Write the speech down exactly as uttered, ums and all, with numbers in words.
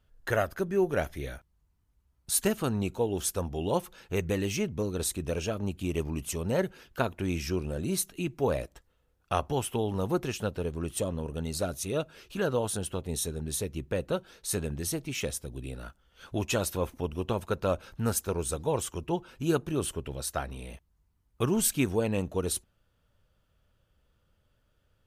Кратка биография. Стефан Николов Стамболов е бележит български държавник и революционер, както и журналист и поет. Апостол на вътрешната революционна организация хиляда осемстотин седемдесет и пета до седемдесет и шеста година. Участва в подготовката на Старозагорското и Априлското въстание. Руски военен кореспондент.